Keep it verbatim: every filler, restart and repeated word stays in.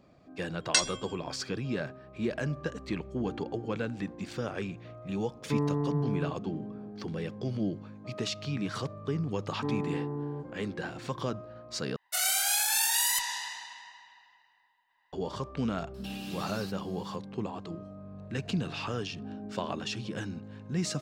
كانت عادته العسكرية هي أن تأتي القوة أولاً للدفاع لوقف تقدم العدو، ثم يقوم بتشكيل خط وتحديده. عندها فقط سيظل هو خطنا وهذا هو خط العدو. لكن الحاج فعل شيئاً ليس